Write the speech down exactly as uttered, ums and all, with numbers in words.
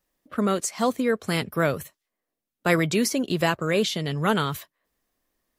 promotes healthier plant growth by reducing evaporation and runoff,